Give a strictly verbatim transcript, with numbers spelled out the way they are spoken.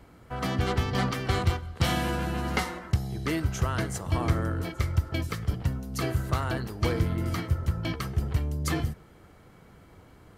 You've been trying so hard to find a way to